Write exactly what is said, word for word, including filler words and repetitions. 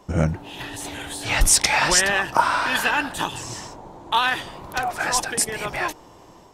hören. Jetzt gehörst du. Ah. I am dropping in a